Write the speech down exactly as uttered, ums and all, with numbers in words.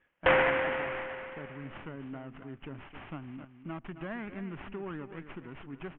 that we've so loved, we've just sung. Now today in the story of Exodus, we just